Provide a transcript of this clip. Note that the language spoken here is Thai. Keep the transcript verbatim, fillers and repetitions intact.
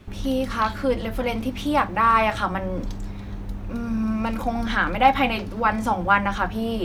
พี่คะคือ reference ที่พี่อยากได้อะค่ะมันมันคงหาไม่ได้ภายในวันสองวันนะคะพี่